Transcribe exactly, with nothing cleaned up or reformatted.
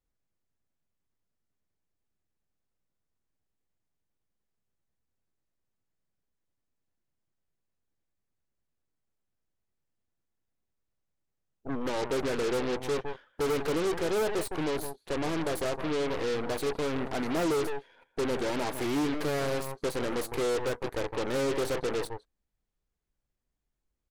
No, pues me alegro mucho. Pues en cambio mi carrera, pues como estamos en basada como en, en base con animales, pues nos llevan a fincas, pues tenemos que practicar con ellos, aprender